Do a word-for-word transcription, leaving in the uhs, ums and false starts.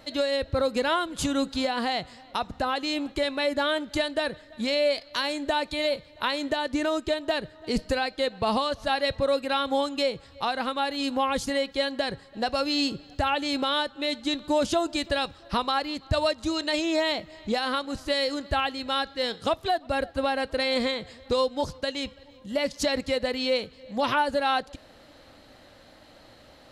जो ये प्रोग्राम शुरू किया है, अब तालीम के मैदान के अंदर ये आइंदा के आइंदा दिनों के अंदर इस तरह के बहुत सारे प्रोग्राम होंगे और हमारी मुआशरे के अंदर नबवी तालीमात में जिन कोशों की तरफ हमारी तवज्जो नहीं है या हम उससे उन तालीमात में गफलत बरत बरत रहे हैं, तो मुख्तलिफ लेक्चर के ज़रिए, मुहाज़रात